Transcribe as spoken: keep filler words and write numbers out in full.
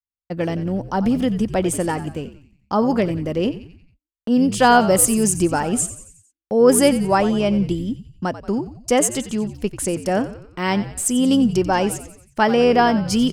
ಗಳನ್ನು ಅಭಿವೃದ್ಧಿಪಡಿಸಲಾಗಿದೆ. ಅವುಗಳೆಂದರೆ ಇಂಟ್ರಾವೆಸಿಯುಸ್ ಡಿವೈಸ್, ಒ ಝೆಡ್ ವೈ ಎನ್ ಡಿ ಮತ್ತು chest tube fixator and ceiling device ಫಲೇರಾ G